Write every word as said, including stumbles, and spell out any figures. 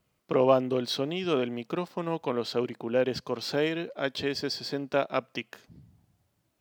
Probando el sonido del micrófono con los auriculares Corsair H S sesenta Aptic.